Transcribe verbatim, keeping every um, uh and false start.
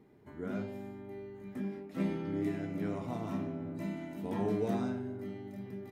breath. Keep me in your heart for a while.